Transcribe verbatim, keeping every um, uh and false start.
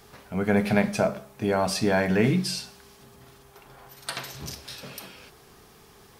And we're going to connect up the R C A leads.